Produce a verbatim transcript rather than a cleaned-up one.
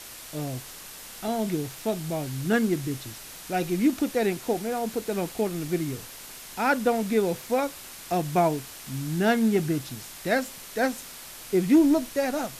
Uh, I don't give a fuck about none of your bitches. Like, if you put that in court, man, I don't put that on court in the video. I don't give a fuck about none of your bitches. That's, that's, if you look that up,